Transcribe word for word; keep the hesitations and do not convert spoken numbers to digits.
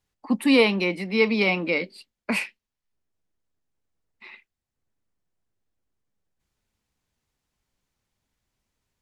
Kutu yengeci diye bir yengeç.